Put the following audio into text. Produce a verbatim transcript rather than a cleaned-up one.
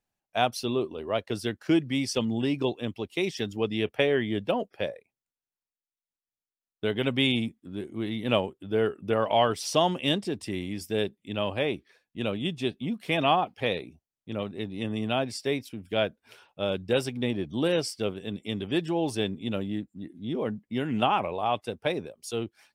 Absolutely, right? Because there could be some legal implications whether you pay or you don't pay. They're going to be, you know, there there are some entities that, you know, hey, you know, you just you cannot pay. You know, in, in the United States, we've got a designated list of in, individuals, and you know, you you are you're not allowed to pay them. So